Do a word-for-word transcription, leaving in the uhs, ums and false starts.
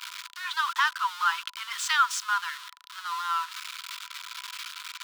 There's no echo like, and it sounds smothered. Then aloud.